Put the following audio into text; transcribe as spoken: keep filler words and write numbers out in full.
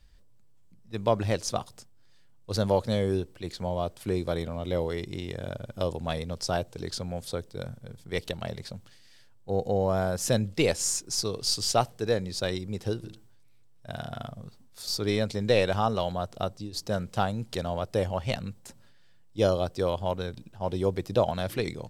det bara blev helt svart. Och sen vaknade jag upp liksom av att flygvärdinnorna låg i, i, över mig i något säte liksom, och försökte väcka mig. Liksom. Och, och sen dess så, så satte den ju sig i mitt huvud. Uh, så det är egentligen det det handlar om, att, att just den tanken av att det har hänt gör att jag har det, har det jobbigt idag när jag flyger.